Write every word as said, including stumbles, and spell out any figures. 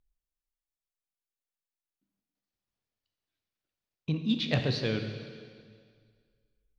In each episode,